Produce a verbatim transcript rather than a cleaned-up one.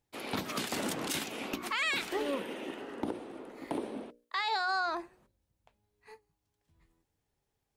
아유.